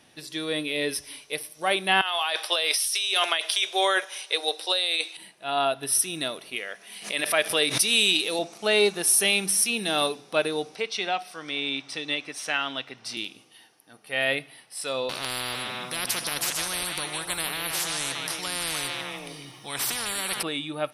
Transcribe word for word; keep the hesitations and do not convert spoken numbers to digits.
is doing is, if right now I play C on my keyboard, it will play uh, the C note here. And if I play D, it will play the same C note, but it will pitch it up for me to make it sound like a D. Okay? So that's what that's doing, but we're going to actually play, or theoretically you have